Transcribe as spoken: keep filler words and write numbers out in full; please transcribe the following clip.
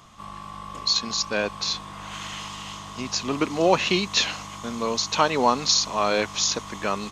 Since that needs a little bit more heat than those tiny ones, I've set the gun